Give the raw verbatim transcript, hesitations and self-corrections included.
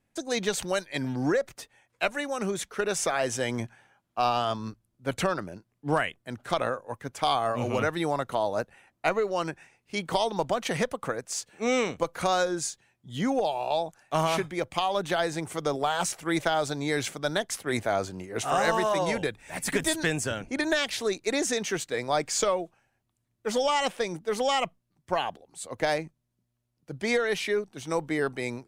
basically just went and ripped everyone who's criticizing um, the tournament, right? And Qatar or Qatar mm-hmm. or whatever you want to call it. Everyone, he called them a bunch of hypocrites mm. because you all uh-huh. should be apologizing for the last three thousand years, for the next three thousand years, for oh, everything you did. That's a good spin zone. He didn't actually, it is interesting. Like, so there's a lot of things, there's a lot of problems, okay? The beer issue, there's no beer being